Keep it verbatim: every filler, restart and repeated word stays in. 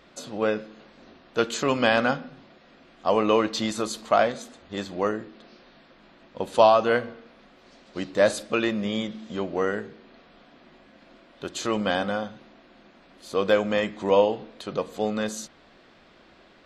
with the true manna, our Lord Jesus Christ, His Word. Oh, Father, we desperately need your Word, the true manna, so that we may grow to the fullness